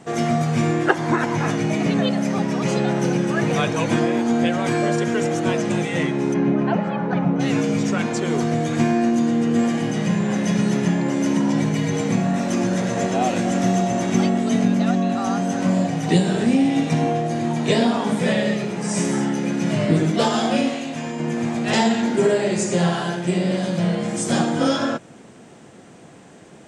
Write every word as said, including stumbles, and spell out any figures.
I don't know. K-Rock First to Christmas nineteen ninety-eight. How would you play blue? It's track two. Got it. Like blue, that would be awesome. Billy, your face with longing and grace God given.